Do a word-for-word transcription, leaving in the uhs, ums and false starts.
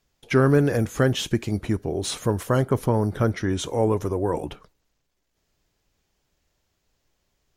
German and French-speaking pupils from francophone countries all over the world.